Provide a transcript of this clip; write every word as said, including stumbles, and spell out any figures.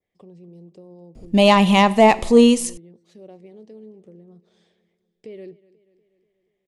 Conocimiento. May I have that, please? Geografía no tengo ningún problema, pero el